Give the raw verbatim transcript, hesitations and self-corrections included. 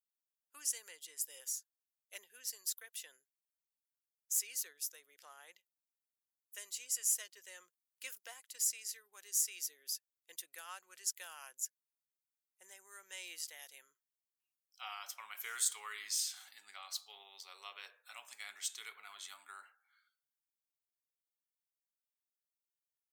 "Whose image is this, and whose inscription?" "Caesar's," they replied. Then Jesus said to them, "Give back to Caesar what is Caesar's, and to God what is God's." And they were amazed at him. Uh, it's one of my favorite stories in the Gospels. I love it. I don't think I understood it when I was younger.